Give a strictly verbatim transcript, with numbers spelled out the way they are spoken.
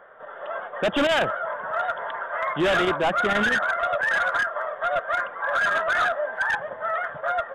That's it. You had to eat that candy?